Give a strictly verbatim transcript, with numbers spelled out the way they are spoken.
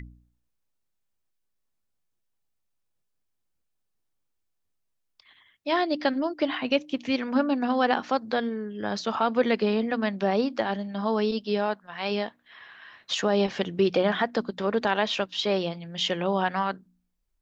يعني كان ممكن حاجات كتير. المهم ان هو لا فضل صحابه اللي جايين له من بعيد على ان هو يجي يقعد معايا شوية في البيت. يعني انا حتى كنت بقوله تعالى اشرب شاي، يعني مش اللي هو هنقعد